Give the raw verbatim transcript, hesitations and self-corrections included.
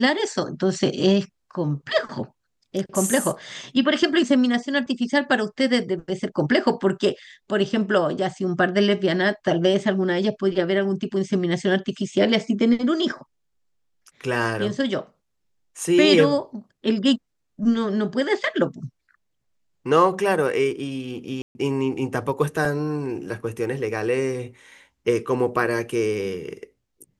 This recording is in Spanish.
eso. Entonces es complejo, es complejo. Y por ejemplo, inseminación artificial para ustedes debe ser complejo, porque, por ejemplo, ya si un par de lesbianas, tal vez alguna de ellas podría haber algún tipo de inseminación artificial y así tener un hijo, Claro. pienso yo. Sí, es- Pero el gay no, no puede hacerlo, po. no, claro, eh, y, y, y ni- y tampoco están las cuestiones legales eh, como para que